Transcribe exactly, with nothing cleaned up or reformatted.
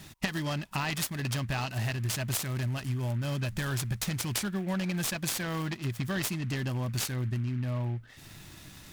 Hey everyone, I just wanted to jump out ahead of this episode and let you all know that there is a potential trigger warning in this episode. If you've already seen the Daredevil episode, then you know